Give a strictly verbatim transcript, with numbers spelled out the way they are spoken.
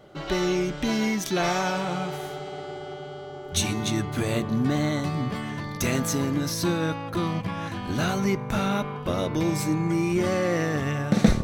Babies laugh. Gingerbread men dance in a circle. Lollipop bubbles in the air.